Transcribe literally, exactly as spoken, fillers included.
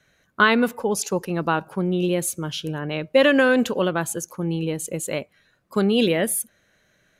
I'm, of course, talking about Cornelius Mashilane, better known to all of us as Cornelius S A. Cornelius